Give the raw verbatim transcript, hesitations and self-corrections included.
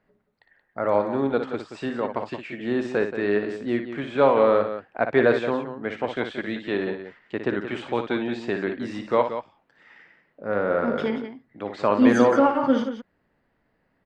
Alors nous, notre style en particulier, ça a été, il y a eu plusieurs euh, appellations, mais je pense que celui qui, est, qui a été le plus retenu, c'est le Easycore. Euh, Ok. Donc c'est un mélange. Easycore, je-